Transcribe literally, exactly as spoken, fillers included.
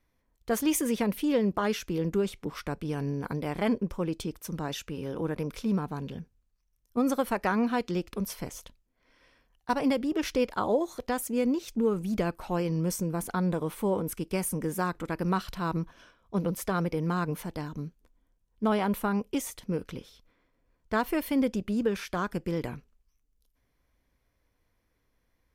Das ließe sich an vielen Beispielen durchbuchstabieren, an der Rentenpolitik zum Beispiel oder dem Klimawandel. Unsere Vergangenheit legt uns fest. Aber in der Bibel steht auch, dass wir nicht nur wiederkäuen müssen, was andere vor uns gegessen, gesagt oder gemacht haben und uns damit den Magen verderben. Neuanfang ist möglich. Dafür findet die Bibel starke Bilder.